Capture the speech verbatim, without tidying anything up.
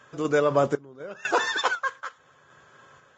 dela batendo nela.